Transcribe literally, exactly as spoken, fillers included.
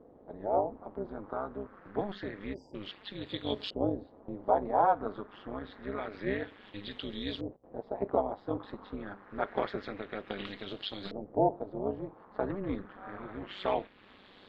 empresarial apresentado bons serviços, significa opções e variadas opções de lazer e de turismo. Essa reclamação que se tinha na costa de Santa Catarina, que as opções eram poucas, hoje está diminuindo. Houve um salto